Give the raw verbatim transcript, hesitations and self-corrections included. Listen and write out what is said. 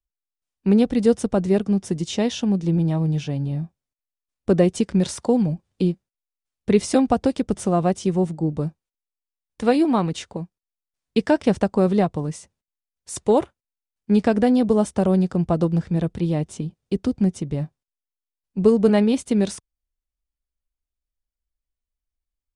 Мне придется подвергнуться дичайшему для меня унижению. Подойти к Мирскому и при всем потоке поцеловать его в губы. Твою мамочку! И как я в такое вляпалась? Спор? Никогда не была сторонником подобных мероприятий, и тут на тебе. Был бы на месте Мирского.